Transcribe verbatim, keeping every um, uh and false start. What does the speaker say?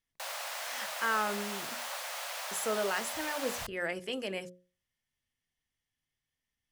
Um, so the last time I was here, I think, and if